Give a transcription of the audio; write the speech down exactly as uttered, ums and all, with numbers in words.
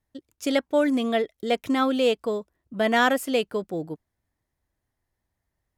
ചിലപ്പോൾ നിങ്ങൾ ലക്നൌലിലേക്കോ ബനാറസിലേക്കോ പോകും.